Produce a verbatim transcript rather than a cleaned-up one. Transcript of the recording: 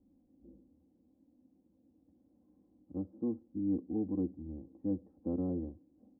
Ростовские оборотни, часть вторая.